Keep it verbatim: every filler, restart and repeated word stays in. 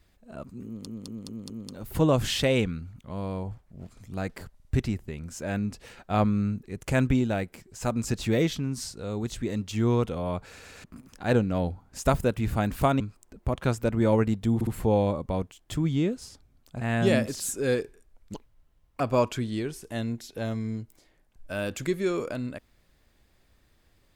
um, full of shame or like pity things, and um, it can be like sudden situations uh, which we endured, or I don't know, stuff that we find funny. The podcast that we already do for about two years. And yeah, it's uh, about two years, and um, uh, to give you an